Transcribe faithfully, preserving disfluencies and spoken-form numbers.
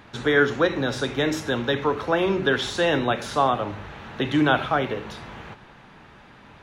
bears witness against them. They proclaim their sin like Sodom. They do not hide it.